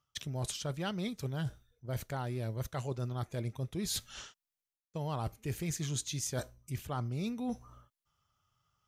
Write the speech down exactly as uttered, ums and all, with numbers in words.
que mostra o chaveamento, né? Vai ficar aí, vai ficar rodando na tela enquanto isso. Então, olha lá, Defensa e Justiça e Flamengo.